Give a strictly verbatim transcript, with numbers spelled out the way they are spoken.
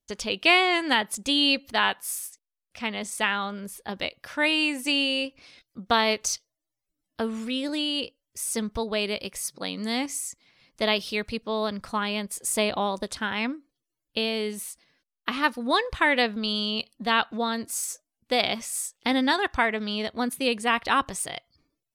to take in. That's deep. That's kind of sounds a bit crazy. But a really simple way to explain this that I hear people and clients say all the time is, I have one part of me that wants this and another part of me that wants the exact opposite.